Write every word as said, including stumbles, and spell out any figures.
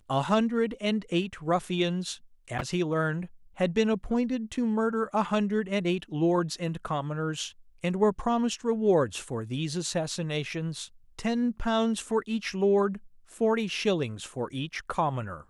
A hundred and eight ruffians, as he learned, had been appointed to murder a hundred and eight lords and commoners, and were promised rewards for these assassinations, ten pounds for each lord, forty shillings for each commoner.